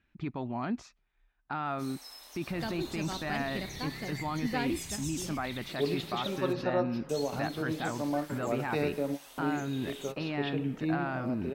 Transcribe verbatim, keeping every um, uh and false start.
people want. Um, because they think that if, as long as they meet somebody that checks these boxes, then that person will, they'll be happy. Um, and um,